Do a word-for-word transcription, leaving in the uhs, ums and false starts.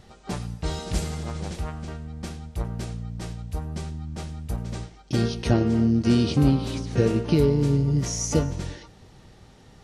Ich kann dich nicht vergessen,